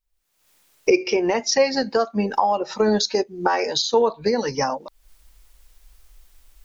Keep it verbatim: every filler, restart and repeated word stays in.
Ik kin net sizze dat myn âlde freonskippen my in soad wille jouwe.